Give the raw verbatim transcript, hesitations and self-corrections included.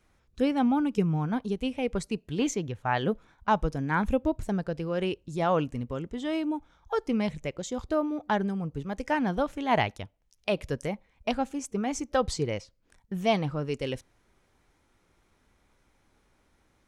Το είδα μόνο και μόνο γιατί είχα υποστεί πλήση εγκεφάλου από τον άνθρωπο που θα με κατηγορεί για όλη την υπόλοιπη ζωή μου ότι μέχρι τα είκοσι οκτώ μου αρνούμουν πεισματικά να δω φιλαράκια. Έκτοτε έχω αφήσει στη μέση top σειρές. Δεν έχω δει τελευταία.